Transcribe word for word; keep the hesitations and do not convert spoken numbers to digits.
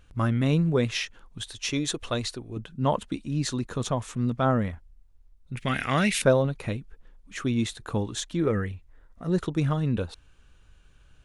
My main wish was to choose a place that would not be easily cut off from the barrier, and my eye fell on a cape which we used to call the Skewery, a little behind us.